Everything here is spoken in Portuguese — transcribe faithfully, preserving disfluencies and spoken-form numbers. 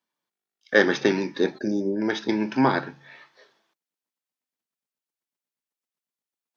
É, mas tem muito, é pequenininho, mas tem muito mar.